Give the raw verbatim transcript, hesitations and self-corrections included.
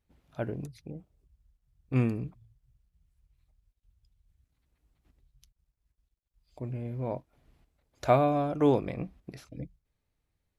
あるんですね。うん。これは、ターローメンですかね。